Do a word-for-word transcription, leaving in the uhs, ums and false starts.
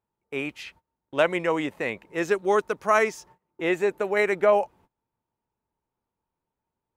H. Let me know what you think. Is it worth the price? Is it the way to go?